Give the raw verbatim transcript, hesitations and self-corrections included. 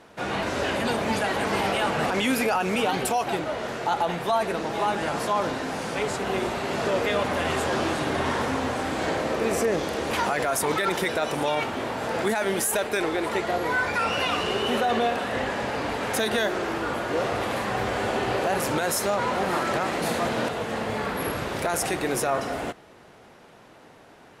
I'm using it on me, I'm talking, I, I'm vlogging, I'm a vlogger, I'm sorry. Basically, go get off that and using it. What is it? Alright guys, so we're getting kicked out the mall. We haven't even stepped in, we're getting kicked out. Peace out, man. Take care. That is messed up. Oh my gosh. Guy's kicking us out.